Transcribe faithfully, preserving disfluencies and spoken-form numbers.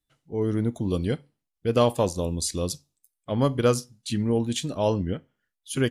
o ürünü kullanıyor ve daha fazla alması lazım. Ama biraz cimri olduğu için almıyor. Sürekli